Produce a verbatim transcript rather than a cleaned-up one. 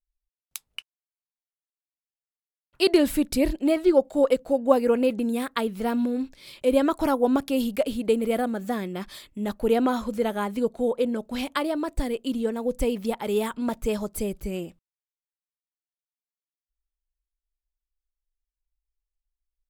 Eid al-Fitr nĩ thigũkũ ĩkũngũagĩrwo nĩ ndini ya Aithĩramu ĩrĩa makoragwo makĩhinga ihinda-inĩ rĩa Ramadhan na kũrĩa mahũthĩraga thigũkũ ĩno kũhe arĩa matarĩ irio na gũteithia arĩa matehotete.